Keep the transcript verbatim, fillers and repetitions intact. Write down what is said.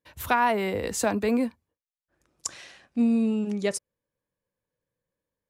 fra øh, Søren Benke? Mm, jeg